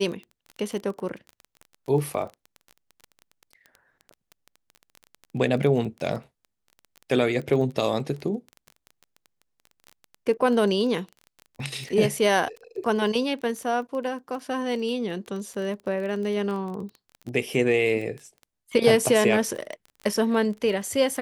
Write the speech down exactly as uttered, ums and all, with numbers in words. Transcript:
Dime, ¿qué se te ocurre? Ufa, buena pregunta. ¿Te lo habías preguntado antes tú? Que cuando niña. Y decía, cuando niña y pensaba puras cosas de niño, entonces después de grande ya no. Dejé de Sí, yo decía, no, fantasear. es- eso es mentira. Sí,